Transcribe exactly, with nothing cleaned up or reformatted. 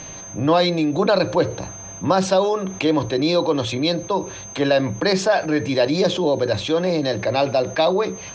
No hay ninguna respuesta, más aún que hemos tenido conocimiento que la empresa retiraría sus operaciones en el canal de Alcagüe